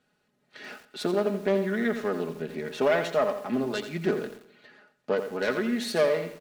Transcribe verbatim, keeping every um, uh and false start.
So let them bend your ear for a little bit here. So Aristotle, I'm going to let you do it. But whatever you say,